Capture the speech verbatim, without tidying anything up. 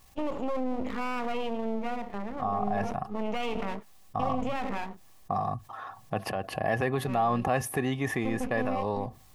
हाँ वही मुंजा था ना, हाँ ऐसा। मुंजा ही था, हाँ मुंजिया था। हाँ। अच्छा अच्छा, ऐसा ही कुछ नाम था, स्त्री की सीरीज का ही था वो।